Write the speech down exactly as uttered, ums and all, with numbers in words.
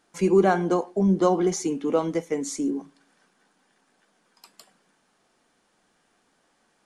configurando un doble cinturón defensivo.